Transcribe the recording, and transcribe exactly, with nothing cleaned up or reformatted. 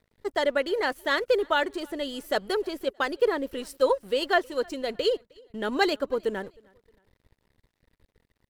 తరబడి నా శాంతిని పాడు చేసిన ఈ శబ్దం చేసే పనికిరాని ఫ్రిజ్తో వేగాల్సి వచ్చిందంటే నమ్మలేకపోతున్నాను!